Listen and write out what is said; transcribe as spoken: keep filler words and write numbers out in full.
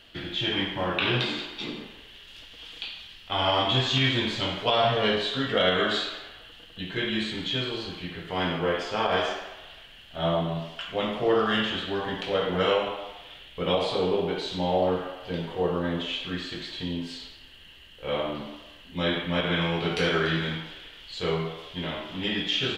The chipping part of this. I'm just using some flathead screwdrivers. You could use some chisels if you could find the right size. Um, one quarter inch is working quite well, but also a little bit smaller than quarter inch, three sixteenths. Um, might, might have been a little bit better even. So, you know, you need a chisel.